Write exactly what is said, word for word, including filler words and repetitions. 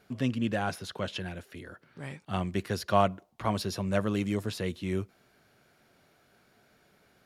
I think you need to ask this question out of fear. Right. Um, because God promises he'll never leave you or forsake you.